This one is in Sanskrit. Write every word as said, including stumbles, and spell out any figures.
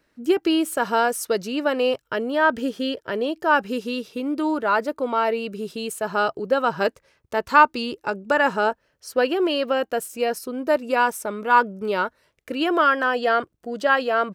यद्यपि सः स्वजीवने अन्याभिः अनेकाभिः हिन्दू राजकुमारीभिः सह उदवहत्, तथापि अक्बरः स्वयमेव तस्य सुन्दर्या सम्राज्ञा क्रियमाणायां पूजायां